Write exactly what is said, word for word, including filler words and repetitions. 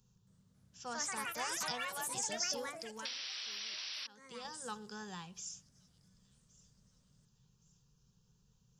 For starters, everyone is assumed to want healthier, longer lives.